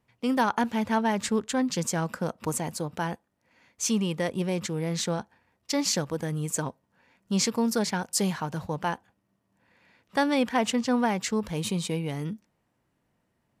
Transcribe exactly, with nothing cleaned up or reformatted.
领导安排他外出专职教课，不再坐班。系里的一位主任说，真舍不得你走，你是工作上最好的伙伴。单位派春生外出培训学员，